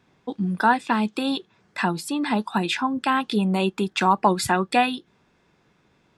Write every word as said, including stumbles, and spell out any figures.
唔該快啲，頭先喺葵涌加健利跌左部手機